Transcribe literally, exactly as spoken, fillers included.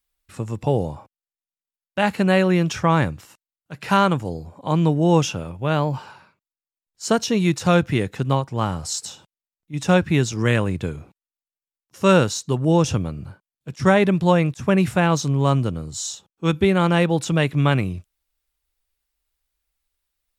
for the poor. Bacchanalian triumph, a carnival on the water, well, such a utopia could not last. Utopias rarely do. First, the waterman, a trade employing twenty thousand Londoners who had been unable to make money